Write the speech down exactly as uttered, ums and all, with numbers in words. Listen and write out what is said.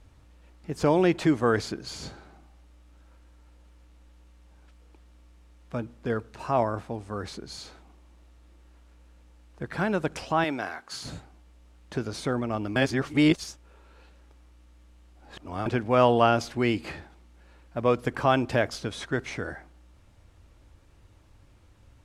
It's only two verses, but they're powerful verses. They're kind of the climax to the Sermon on the Mount. We wanted well last week about the context of Scripture.